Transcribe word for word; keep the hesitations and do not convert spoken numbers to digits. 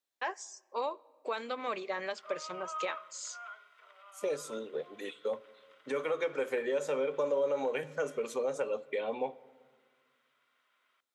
¿O cuándo morirán las personas que amas? Jesús bendito. Yo creo que preferiría saber cuándo van a morir las personas a las que amo.